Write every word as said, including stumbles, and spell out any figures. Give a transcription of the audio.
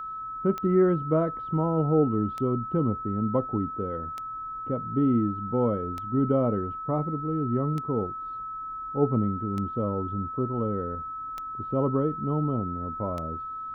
Fifty years back, small holders sowed timothy and buckwheat there, kept bees, boys, grew daughters profitably as young colts, opening to themselves in fertile air. To celebrate, no men are paused.